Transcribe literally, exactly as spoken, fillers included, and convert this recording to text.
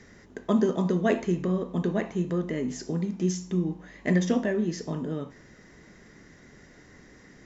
on the on the white table on the white table there is only these two and the strawberry is on a